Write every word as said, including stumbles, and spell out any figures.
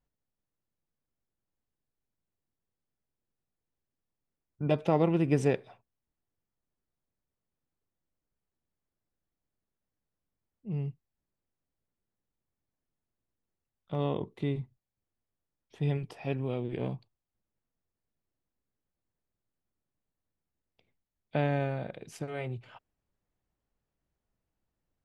ده بتاع ضربة الجزاء. مم. اه اوكي. فهمت، حلو اوي اه. آه، ثواني.